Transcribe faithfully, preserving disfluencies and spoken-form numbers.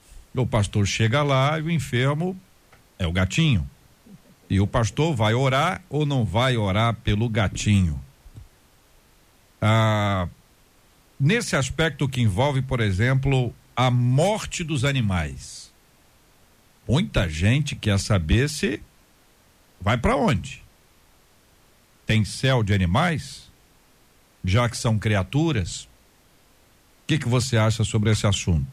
O pastor chega lá e o enfermo é o gatinho. E o pastor vai orar ou não vai orar pelo gatinho? Ah, nesse aspecto que envolve, por exemplo, a morte dos animais. Muita gente quer saber se vai para onde? Tem céu de animais? Já que são criaturas? O que que você acha sobre esse assunto?